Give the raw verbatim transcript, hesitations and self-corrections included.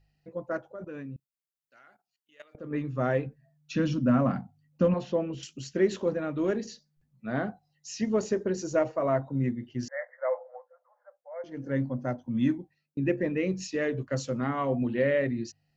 em contato com a Dani, tá? E ela também vai te ajudar lá. Então, nós somos os três coordenadores, né? Se você precisar falar comigo e quiser tirar alguma outra dúvida, pode entrar em contato comigo, independente se é educacional, mulheres,